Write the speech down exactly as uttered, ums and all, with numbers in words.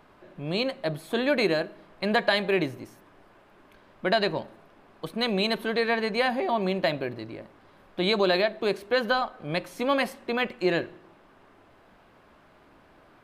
Mean absolute error in the time period is this. बेटा देखो उसने मीन एब्सोल्यूट एरर दे दिया है और मीन टाइम पीरियड दे दिया है, तो ये बोला गया to express the maximum estimate error